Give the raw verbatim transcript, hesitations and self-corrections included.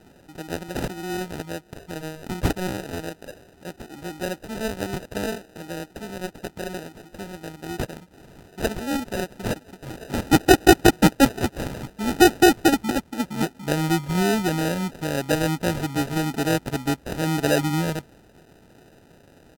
davantage besoin peut-être de prendre la lumière.